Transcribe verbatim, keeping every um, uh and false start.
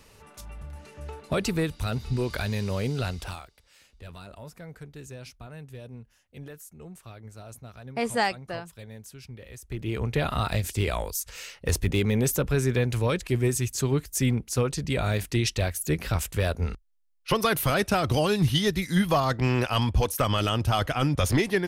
Heute wählt Brandenburg einen neuen Landtag. Der Wahlausgang könnte sehr spannend werden. In letzten Umfragen sah es nach einem Kopf-an-Kopf-Rennen zwischen der S P D und der AfD aus. S P D-Ministerpräsident Woidke will sich zurückziehen, sollte die AfD stärkste Kraft werden. Schon seit Freitag rollen hier die Ü-Wagen am Potsdamer Landtag an. Das Medien